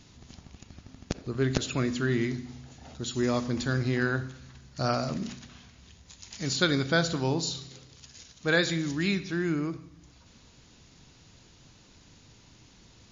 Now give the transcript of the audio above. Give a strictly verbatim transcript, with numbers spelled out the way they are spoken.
Leviticus twenty-three. Of course, we often turn here um, in studying the festivals. But as you read through